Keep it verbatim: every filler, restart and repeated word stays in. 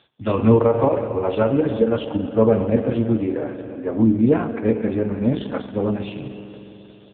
Del meu record, les àvies ja les comproven netes i bullides, i avui dia crec que ja només es troben així.